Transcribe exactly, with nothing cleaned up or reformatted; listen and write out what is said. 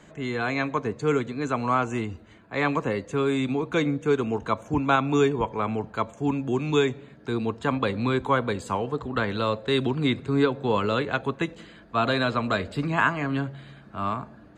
thì anh em có thể chơi được những cái dòng loa gì. Anh em có thể chơi mỗi kênh chơi được một cặp full ba mươi hoặc là một cặp full bốn mươi từ một trăm bảy mươi coil bảy mươi sáu với cục đẩy L T bốn nghìn thương hiệu của L X Acoustic. Và đây là dòng đẩy chính hãng em nhé. Đó.